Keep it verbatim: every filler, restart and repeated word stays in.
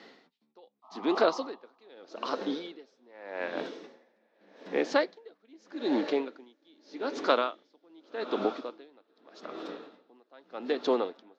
と自分から外へ出かけるようになりました。あ、いいですね。えー、最近ではフリースクールに見学に行き、しがつからそこに行きたいと目標立てるようになってきました。こんな短期間で長男の気持ち